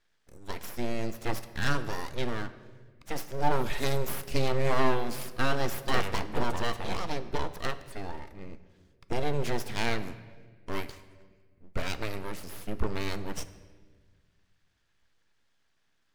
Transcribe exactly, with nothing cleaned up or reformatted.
vaccines, just all that, you know, just little hints, cameos, all this stuff that built up, yeah, they built up to it, and they didn't just have, like, Batman versus Superman, which